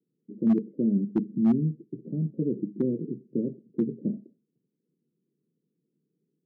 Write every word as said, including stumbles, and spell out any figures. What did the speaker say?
from the front, which means it can't probably get a step to the top.